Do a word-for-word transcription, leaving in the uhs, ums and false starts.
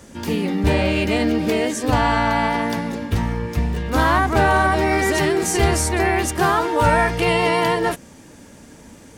He made in his life. My brothers and sisters, come work in the